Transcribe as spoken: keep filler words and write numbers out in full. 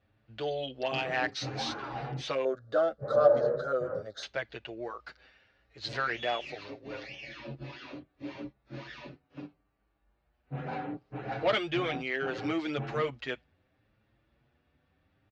dual y-axis. So don't copy the code and expect it to work. It's very doubtful that it will. What I'm doing here is moving the probe tip